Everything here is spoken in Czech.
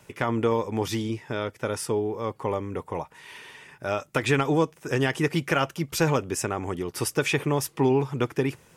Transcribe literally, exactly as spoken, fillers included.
někam do moří, které jsou kolem dokola. Takže na úvod nějaký takový krátký přehled by se nám hodil. Co jste všechno splul, do kterých